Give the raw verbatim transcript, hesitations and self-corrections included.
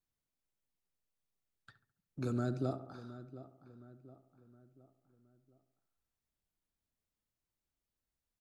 جماد لا.